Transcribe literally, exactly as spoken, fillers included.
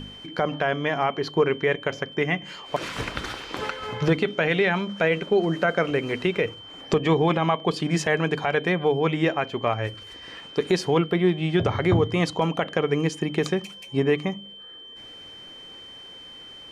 कम time में आप इसको रिपेयर कर सकते हैं। और देखिए पहले हम पैंट को उल्टा कर लेंगे, ठीक है। तो जो होल हम आपको सीधी साइड में दिखा रहे थे वो होल ये आ चुका है। तो इस होल पे जो ये जो धागे होते हैं इसको हम कट कर देंगे इस तरीके से, ये देखें।